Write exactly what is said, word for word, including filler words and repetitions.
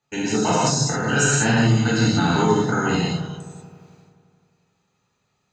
Для безопасности прогресс крайне необходим на обоих направлениях.